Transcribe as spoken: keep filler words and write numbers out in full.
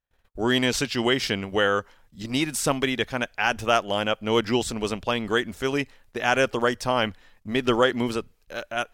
We're in a situation where you needed somebody to kind of add to that lineup. Noah Juulsen wasn't playing great in Philly. They added at the right time, made the right moves at, at